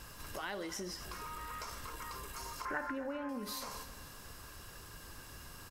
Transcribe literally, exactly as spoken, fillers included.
Bye, Lisa's. Clap your wings.